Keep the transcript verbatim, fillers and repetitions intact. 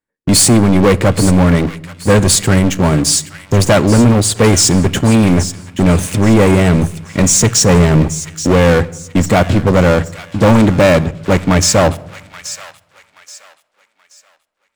You see, when you wake up in the morning, they're the strange ones. There's that liminal space in between, you know, three a.m. and six a.m. where you've got people that are going to bed, like myself,